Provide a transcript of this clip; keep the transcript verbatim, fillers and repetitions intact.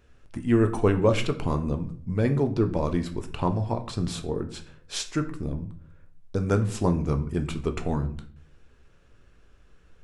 The Iroquois rushed upon them, mangled their bodies with tomahawks and swords, stripped them, and then flung them into the torrent.